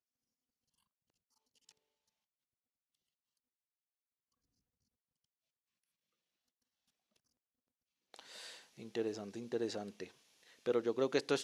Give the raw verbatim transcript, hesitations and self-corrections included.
Interesante, interesante. Pero yo creo que esto es